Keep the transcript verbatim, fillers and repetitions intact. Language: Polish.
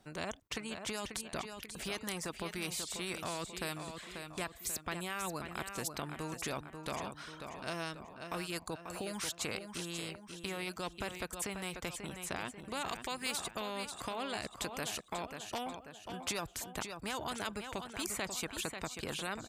czyli Giotto. W jednej z opowieści o tym, jak wspaniałym artystą był Giotto, o jego kunszcie i, i o jego perfekcyjnej technice, była opowieść o kole, czy też o, o Giotta. Miał on, aby podpisać się przed papieżem,